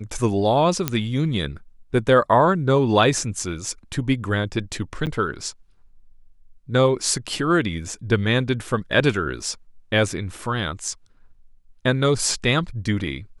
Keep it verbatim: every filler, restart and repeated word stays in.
to the laws of the Union that there are no licenses to be granted to printers, no securities demanded from editors, as in France, and no stamp duty